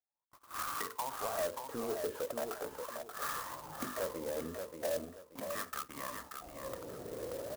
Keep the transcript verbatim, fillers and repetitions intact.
It also has two official exits, W N and W N.